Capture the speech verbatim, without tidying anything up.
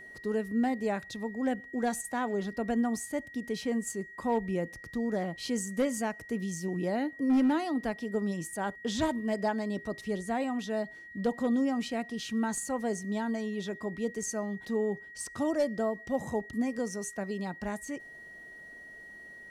które w mediach, czy w ogóle urastały, że to będą setki tysięcy kobiet, które się zdezaktywizuje, nie mają takiego miejsca. Żadne dane nie potwierdzają, że dokonują się jakieś masowe zmiany i że kobiety są tu skore do pochopnego zostawienia pracy.